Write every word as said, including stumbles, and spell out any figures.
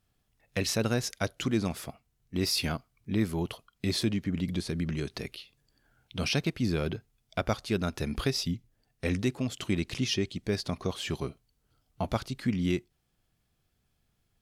Elle s'adresse à tous les enfants, les siens, les vôtres et ceux du public de sa bibliothèque. Dans chaque épisode, à partir d'un thème précis, elle déconstruit les clichés qui pèsent encore sur eux. En particulier,